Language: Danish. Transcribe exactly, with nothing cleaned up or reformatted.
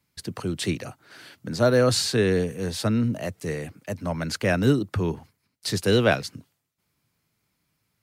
prioriteter. Men så er det også øh, sådan, at, øh, at når man skærer ned på tilstedeværelsen,